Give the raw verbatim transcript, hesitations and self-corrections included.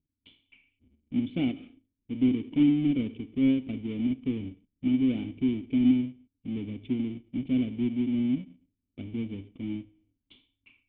Amcat obedo kony me reco kwe pa jo mapol ma gua ki i kene i lobo Acholi macalo Abuog Orongo pa Joseph Kony.